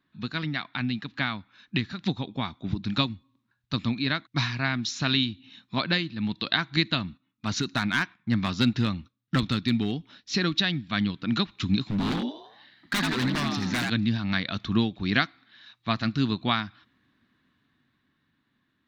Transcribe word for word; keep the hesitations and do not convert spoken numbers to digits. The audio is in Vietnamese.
với các lãnh đạo an ninh cấp cao để khắc phục hậu quả của vụ tấn công. Tổng thống Iraq Barham Salih gọi đây là một tội ác ghê tởm và sự tàn ác nhằm vào dân thường, đồng thời tuyên bố sẽ đấu tranh và nhổ tận gốc chủ nghĩa khủng bố. Các vụ đánh bom xảy ra gần như hàng ngày ở thủ đô của Iraq. Vào tháng tư vừa qua,